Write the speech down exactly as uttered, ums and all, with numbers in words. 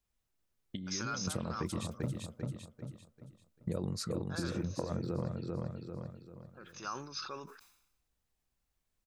İyi geliyor Mesela mu sen ne sana peki işte yapıyorsun? peki işte peki işte peki işte peki işte. Yalnız kalınca film Evet. falan izlemek izlemek izlemek izlemek izlemek. Evet, yalnız kalıp